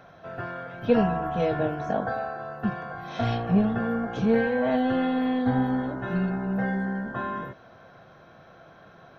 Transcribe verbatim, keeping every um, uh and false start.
He don't even care about himself. He don't care.